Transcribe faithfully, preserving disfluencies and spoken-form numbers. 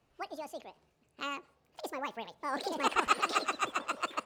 What is your secret? Uh, I think it's my wife, really. Oh, okay.